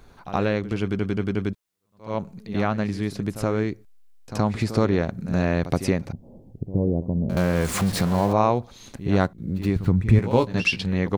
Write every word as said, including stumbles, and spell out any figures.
ale jakby, żeby, żeby, żeby, żeby to ja analizuję sobie cały, całą historię e, pacjenta. To, jak on e, funkcjonował, jak, gdzie są pierwotne przyczyny jego